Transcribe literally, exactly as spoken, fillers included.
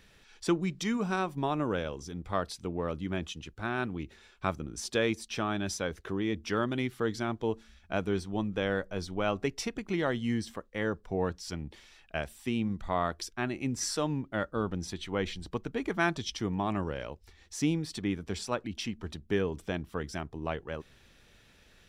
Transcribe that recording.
So we do have monorails in parts of the world. You mentioned Japan. We have them in the States, China, South Korea, Germany, for example. Uh, there's one there as well. They typically are used for airports and uh, theme parks and in some uh, urban situations. But the big advantage to a monorail seems to be that they're slightly cheaper to build than, for example, light rail.